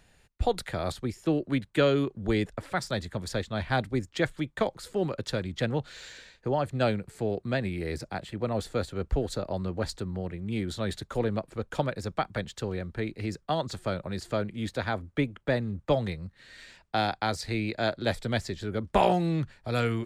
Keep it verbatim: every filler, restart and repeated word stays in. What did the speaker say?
podcast, we thought we'd go with a fascinating conversation I had with Geoffrey Cox, former Attorney General, who I've known for many years, actually. When I was first a reporter on the Western Morning News, and I used to call him up for a comment as a backbench Tory M P, his answer phone on his phone used to have Big Ben bonging uh, as he uh, left a message. It would go, bong, hello,